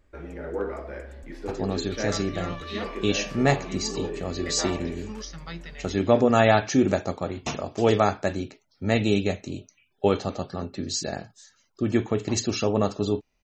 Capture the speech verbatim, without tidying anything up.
Ott van az ő kezében, és megtisztítja az ő szélügyét, és az ő gabonáját csűrbe takarítja, a polyvát pedig megégeti oldhatatlan tűzzel. Tudjuk, hogy Krisztusra vonatkozó